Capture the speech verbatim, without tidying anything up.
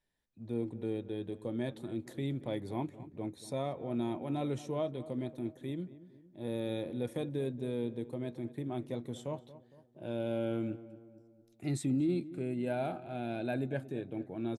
de, de, de, de commettre un crime, par exemple. Donc ça, on a, on a le choix de commettre un crime. Euh, le fait de, de, de commettre un crime, en quelque sorte, euh, insinue qu'il y a euh, la liberté. Donc on a